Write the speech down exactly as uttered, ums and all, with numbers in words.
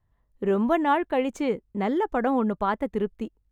ரொம்ப நாள் கழிச்சு நல்ல படம் ஒன்னு பார்த்த திருப்தி